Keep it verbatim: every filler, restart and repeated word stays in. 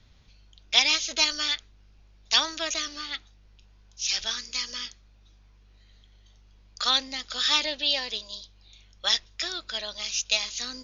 ガラス玉、トンボ玉、シャボン玉。こんな小春日和に輪っかを転がして遊んで